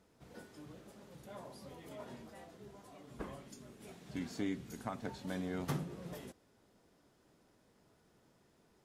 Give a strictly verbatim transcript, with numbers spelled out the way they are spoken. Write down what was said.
So you see the context menu.